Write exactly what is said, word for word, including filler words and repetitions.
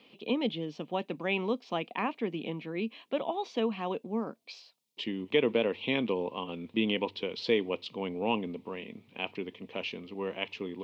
images of what the brain looks like after the injury, but also how it works. To get a better handle on being able to say what's going wrong in the brain after the concussions, we're actually